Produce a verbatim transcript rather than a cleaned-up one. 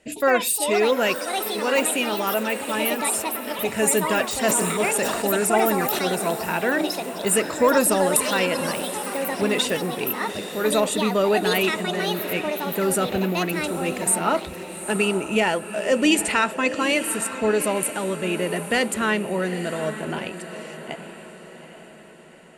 First too, like, what I see in a lot of my clients, because the Dutch test looks at cortisol and your cortisol pattern, is that cortisol is high at night when it shouldn't be. Like, cortisol should be low at night, and then it goes up in the morning to wake us up. I mean, yeah, at least half my clients, this cortisol is elevated at bedtime or in the middle of the night.